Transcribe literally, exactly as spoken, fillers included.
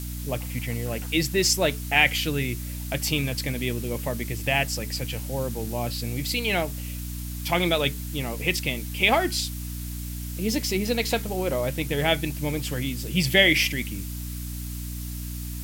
Lucky Future, and you're like, is this like actually a team that's going to be able to go far? Because that's like such a horrible loss. And we've seen, you know, talking about like, you know, Hitscan, K-Heart's, he's he's an acceptable Widow. I think there have been moments where he's he's very streaky.